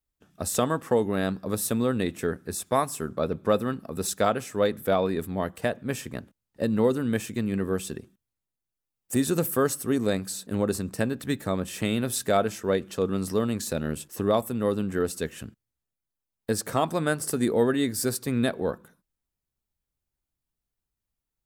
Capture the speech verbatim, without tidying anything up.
A summer program of a similar nature is sponsored by the Brethren of the Scottish Rite Valley of Marquette, Michigan, at Northern Michigan University. These are the first three links in what is intended to become a chain of Scottish Rite Children's Learning Centers throughout the northern jurisdiction. As complements to the already existing network